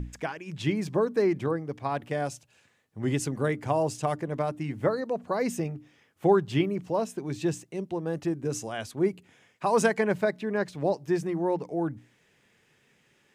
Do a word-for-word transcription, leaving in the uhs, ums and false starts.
Scotty G's birthday during the podcast, and we get some great calls talking about the variable pricing for Genie Plus that was just implemented this last week. How is that going to affect your next Walt Disney World or